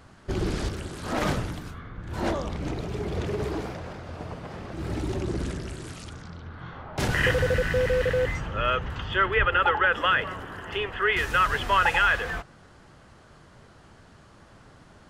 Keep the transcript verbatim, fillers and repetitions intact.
Uh, sir, we have another red light. Team three is not responding either.